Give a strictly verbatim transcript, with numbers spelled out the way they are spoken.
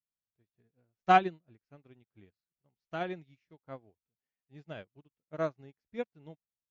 То есть э, Сталин Александра Николесова, Сталин еще кого-то. Не знаю, будут разные эксперты, но